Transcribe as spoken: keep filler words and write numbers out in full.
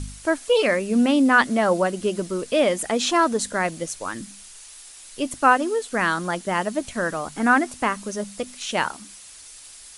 For fear you may not know what a gigaboo is, I shall describe this one. Its body was round like that of a turtle, and on its back was a thick shell.